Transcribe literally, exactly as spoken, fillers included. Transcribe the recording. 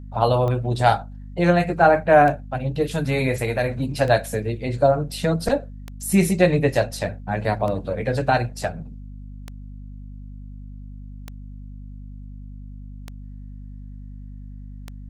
ভালোভাবে বোঝা, এগুলো নাকি তার একটা মানে ইন্টেনশন জেগে গেছে, তার একটা ইচ্ছা জাগছে, যে এই কারণে সে হচ্ছে সিএসিটা নিতে চাচ্ছে আর কি। আপাতত এটা হচ্ছে তার ইচ্ছা।